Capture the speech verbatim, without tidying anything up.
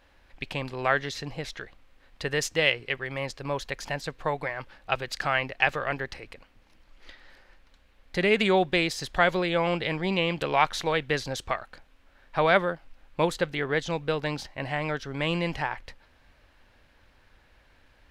became the largest in history. To this day, it remains the most extensive program of its kind ever undertaken. Today, the old base is privately owned and renamed the Lochsloy Business Park. However, most of the original buildings and hangars remain intact.